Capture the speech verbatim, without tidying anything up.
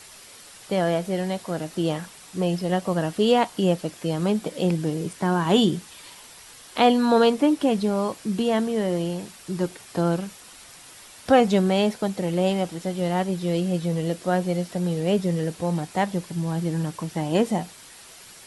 Te voy a hacer una ecografía. Me hizo la ecografía y efectivamente el bebé estaba ahí. El momento en que yo vi a mi bebé, doctor, pues yo me descontrolé y me puse a llorar y yo dije, yo no le puedo hacer esto a mi bebé, yo no lo puedo matar, yo cómo voy a hacer una cosa de esas.